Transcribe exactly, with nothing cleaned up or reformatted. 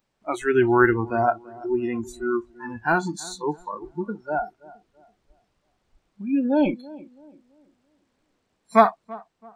I was really worried about that bleeding through, and it hasn't so far. Look at that. What do you think? Huh.